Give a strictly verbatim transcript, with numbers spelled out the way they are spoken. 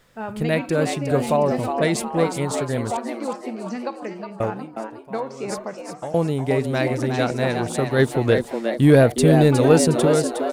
connect us. You can go follow us on Facebook, Instagram, and on the engage magazine dot net. We're so grateful that you have tuned in to listen to us.